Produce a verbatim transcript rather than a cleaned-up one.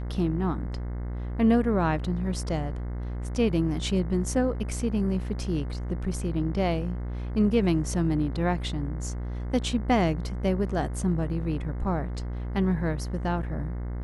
came not. A note arrived in her stead, stating that she had been so exceedingly fatigued the preceding day, in giving so many directions, that she begged they would let somebody read her part, and rehearse without her,